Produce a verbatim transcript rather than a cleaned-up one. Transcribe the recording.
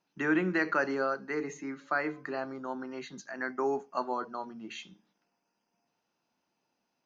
During their career, they received five Grammy nominations and a Dove Award nomination.